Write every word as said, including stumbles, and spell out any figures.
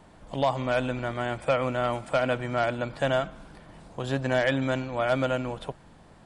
اللهم علمنا ما ينفعنا وانفعنا بما علمتنا وزدنا علما وعملا وتقوى.